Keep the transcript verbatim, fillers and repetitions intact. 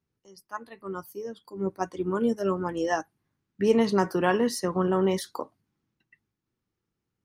Están reconocidos como Patrimonio de la Humanidad, Bienes Naturales según la Unesco.